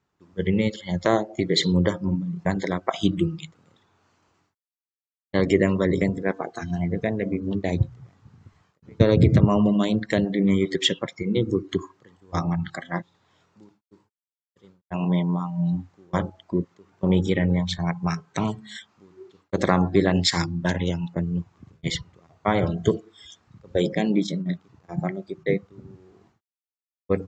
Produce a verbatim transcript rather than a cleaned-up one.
Dan ini ternyata tidak semudah membalikkan telapak hidung gitu. Kalau kita membalikkan telapak tangan itu kan lebih mudah gitu. Tapi kalau kita mau memainkan dunia YouTube seperti ini butuh perjuangan keras, butuh yang memang kuat, butuh pemikiran yang sangat matang, butuh keterampilan sabar yang penuh. Apa ya untuk kebaikan di channel kita. Kalau kita itu